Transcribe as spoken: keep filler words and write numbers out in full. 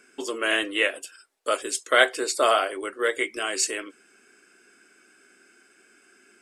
the man yet, but his practiced eye would recognize him.